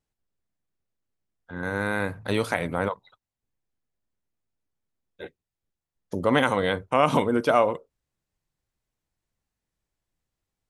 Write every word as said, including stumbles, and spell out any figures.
อ่าอายุไขน้อยลงผมก็ไม่เอาเหมือนกันเพราะว่าผมไม่รู้จะเอา